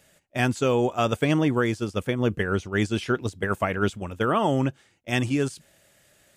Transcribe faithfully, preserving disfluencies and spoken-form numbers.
And so uh, the family raises, the family bears raises Shirtless Bear Fighter as one of their own, and he is